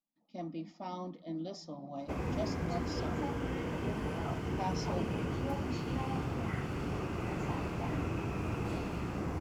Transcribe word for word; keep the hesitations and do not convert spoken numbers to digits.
can be found in Listowel, just outside Castle